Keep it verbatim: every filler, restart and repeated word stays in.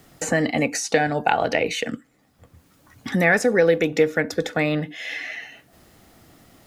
and external validation. And there is a really big difference between